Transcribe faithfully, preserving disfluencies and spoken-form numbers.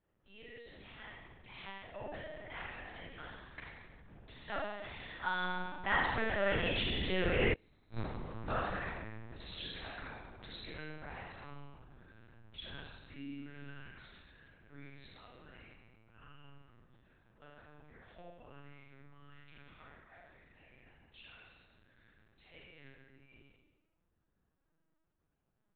you had so um that's really the issue too. Okay. It's just like just get it right. Um, just be relaxed. Breathe slowly. Um, let your whole body, your mind, your heart, everything, and just take it easy.